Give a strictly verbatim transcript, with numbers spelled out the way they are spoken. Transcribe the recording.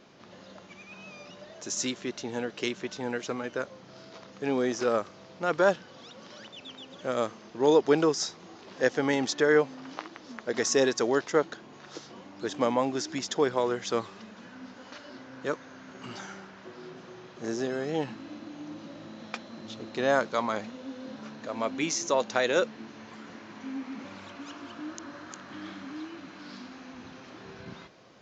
It's a C fifteen hundred, K fifteen hundred, something like that. Anyways, uh, not bad. Uh, roll up windows, F M A M stereo. Like I said, it's a work truck. It's my Mongoose Beast toy hauler, so yep. This is it right here. Check it out. Got my got my beast. It's all tied up.